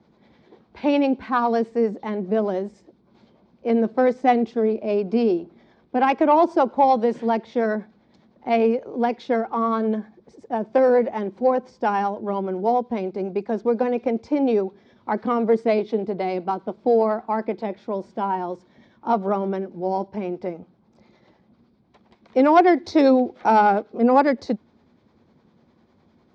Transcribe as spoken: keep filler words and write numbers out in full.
painting palaces and villas in the first century A D. But I could also call this lecture a lecture on uh, third and fourth style Roman wall painting, because we're going to continue our conversation today about the four architectural styles of Roman wall painting. In order to, uh, in order to